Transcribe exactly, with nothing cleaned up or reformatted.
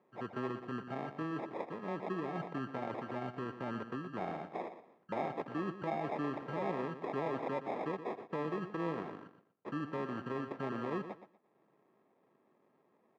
Reported from the passes, there are two asking prices out there from the feedlot. Box beef prices higher, choice up six thirty-three, two thirty-three twenty-eight.